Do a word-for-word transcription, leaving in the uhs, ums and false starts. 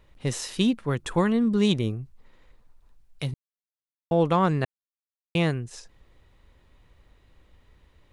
His feet were torn and bleeding, and he held on to his hands.